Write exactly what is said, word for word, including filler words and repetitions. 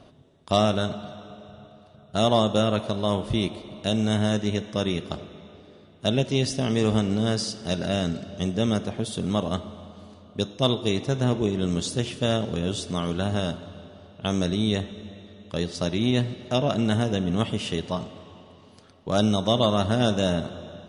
قال: أرى بارك الله فيك أن هذه الطريقة التي يستعملها الناس الآن عندما تحس المرأة بالطلق تذهب إلى المستشفى ويصنع لها عملية قيصرية، أرى أن هذا من وحي الشيطان، وأن ضرر هذا